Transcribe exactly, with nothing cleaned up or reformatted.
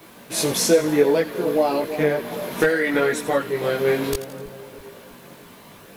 Some seventy Electra Wildcat, very nice parking lot, man.